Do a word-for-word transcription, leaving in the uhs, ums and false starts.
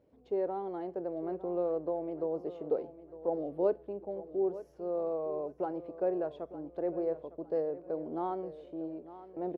ce era înainte de momentul două mii douăzeci și doi. Promovări prin concurs, planificările așa cum trebuie făcute pe un an și membrii